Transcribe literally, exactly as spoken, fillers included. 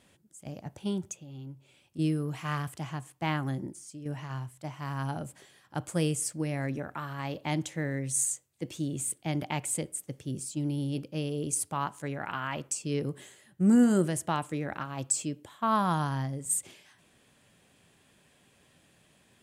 say, a painting, you have to have balance. You have to have a place where your eye enters the piece and exits the piece. You need a spot for your eye to move, a spot for your eye to pause.